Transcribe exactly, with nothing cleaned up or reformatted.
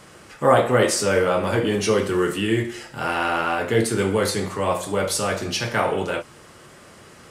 Alright, great. So um, I hope you enjoyed the review. Uh, go to the Wotan Craft website and check out all their